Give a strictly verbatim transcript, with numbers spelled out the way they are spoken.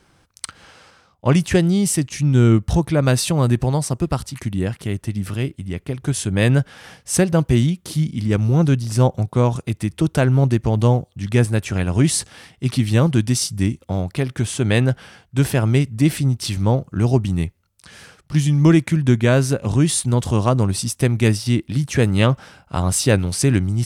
En Lituanie, c'est une proclamation d'indépendance un peu particulière qui a été livrée il y a quelques semaines, celle d'un pays qui, il y a moins de dix ans encore, était totalement dépendant du gaz naturel russe et qui vient de décider en quelques semaines de fermer définitivement le robinet. Plus une molécule de gaz russe n'entrera dans le système gazier lituanien, a ainsi annoncé le ministre